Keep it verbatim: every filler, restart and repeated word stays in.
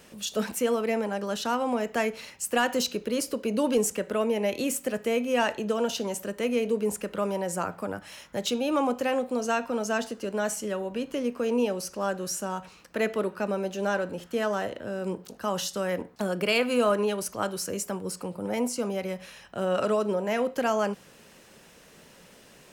što cijelo vrijeme naglašavamo, je taj strateški pristup i dubinske promjene i strategija i donošenje strategija i dubinske promjene zakona. Znači mi imamo trenutno Zakon o zaštiti od nasilja u obitelji koji nije u skladu sa preporukama međunarodnih tijela kao što je GREVIO, nije u skladu sa Istanbulskom konvencijom jer je rodno neutralan.